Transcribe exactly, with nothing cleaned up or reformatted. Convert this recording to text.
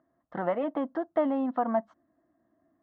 Troverete tutte le informazioni